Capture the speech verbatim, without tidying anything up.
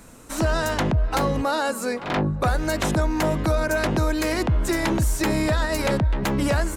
За алмазы по ночному городу летим, сияет. Я